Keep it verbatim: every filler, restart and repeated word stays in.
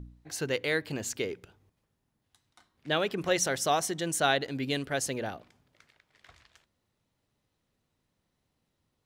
so the air can escape. Now we can place our sausage inside and begin pressing it out.